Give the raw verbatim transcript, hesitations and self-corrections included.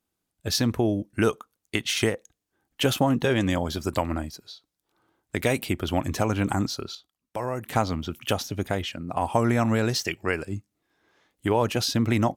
A simple, look, it's shit, just won't do in the eyes of the dominators. The gatekeepers want intelligent answers, borrowed chasms of justification that are wholly unrealistic, really. You are just simply not